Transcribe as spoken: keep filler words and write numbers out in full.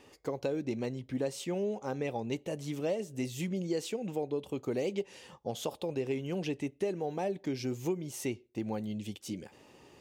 Quant à eux, des manipulations, un maire en état d'ivresse, des humiliations devant d'autres collègues. En sortant des réunions, j'étais tellement mal que je vomissais, témoigne une victime.